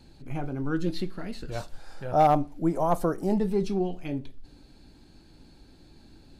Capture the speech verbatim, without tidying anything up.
have an emergency crisis. Yeah. Yeah. Um, we offer individual and